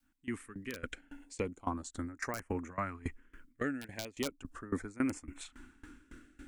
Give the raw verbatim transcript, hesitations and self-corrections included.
"You forget," said Conniston, a trifle dryly. "Bernard has yet to prove his innocence."